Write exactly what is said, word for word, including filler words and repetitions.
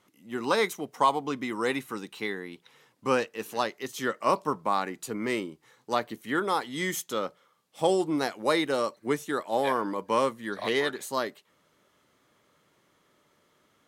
your legs will probably be ready for the carry, but if like it's your upper body, to me, like if you're not used to holding that weight up with your arm yeah. above your it's head, awkward. It's like